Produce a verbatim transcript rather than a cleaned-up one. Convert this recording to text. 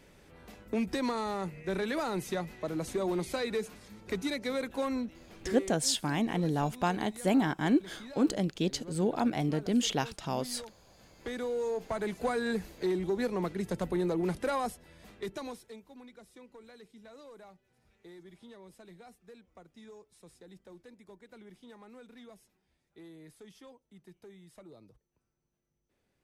Un tema de relevancia para la ciudad de Buenos Aires que tiene que ver con tritt das Schwein eine Laufbahn als Sänger an und entgeht so am Ende dem Schlachthaus. Pero para el cual el gobierno macrista está poniendo algunas trabas. Estamos en comunicación con la legisladora eh, Virginia González Gas del Partido Socialista Auténtico. ¿Qué tal, Virginia? Manuel Rivas, eh, soy yo y te estoy saludando.